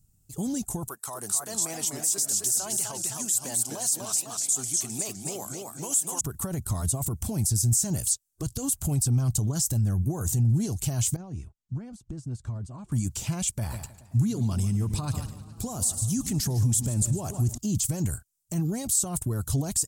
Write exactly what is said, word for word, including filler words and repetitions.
The only corporate card and spend management system designed to help you spend less money so you can make more. Most corporate credit cards offer points as incentives, but those points amount to less than their worth in real cash value. Ramps business cards offer you cash back, real money in your pocket. Plus, you control who spends what with each vendor. And Ramps software collects